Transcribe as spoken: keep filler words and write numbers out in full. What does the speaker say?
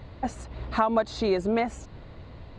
how much she is missed.